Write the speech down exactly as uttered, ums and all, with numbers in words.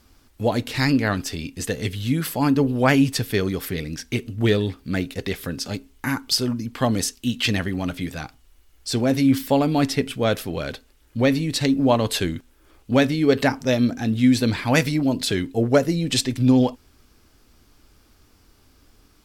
What I can guarantee is that if you find a way to feel your feelings, it will make a difference. I absolutely promise each and every one of you that. So whether you follow my tips word for word, whether you take one or two, whether you adapt them and use them however you want to, or whether you just ignore